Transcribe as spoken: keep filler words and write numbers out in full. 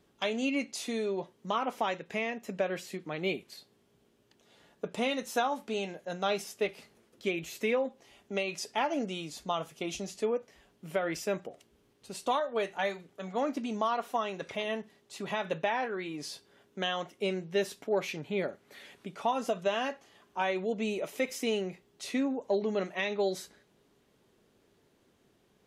I needed to modify the pan to better suit my needs. The pan itself, being a nice thick gauge steel, makes adding these modifications to it very simple. To start with, I am going to be modifying the pan to have the batteries mount in this portion here. Because of that, I will be affixing two aluminum angles